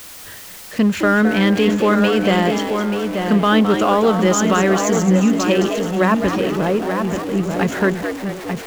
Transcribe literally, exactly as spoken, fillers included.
Confirm, Andy, for me that combined with all of this, viruses mutate rapidly, right? I've heard, I've